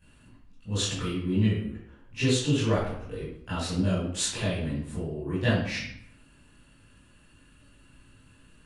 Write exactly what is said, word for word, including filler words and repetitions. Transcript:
was to be renewed just as rapidly as the notes came in for redemption.